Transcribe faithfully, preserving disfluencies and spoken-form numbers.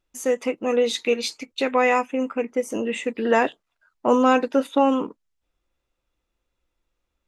Neyse, teknoloji geliştikçe bayağı film kalitesini düşürdüler. Onlarda da son